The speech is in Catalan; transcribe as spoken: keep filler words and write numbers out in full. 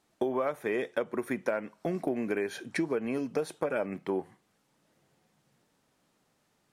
Ho va fer aprofitant un congrés juvenil d'esperanto.